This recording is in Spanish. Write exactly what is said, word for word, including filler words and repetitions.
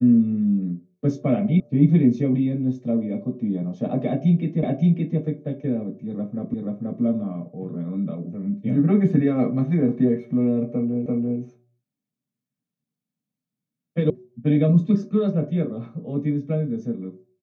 Mm, pues para mí, ¿qué diferencia habría en nuestra vida cotidiana? O sea, ¿a, a ti en qué te, a ti en qué te afecta que la Tierra fuera, Tierra fuera plana o redonda? O sea, no Yo entiendo. creo que sería más divertido explorar, tal vez, tal vez. Pero, pero digamos, tú exploras la Tierra o tienes planes de hacerlo.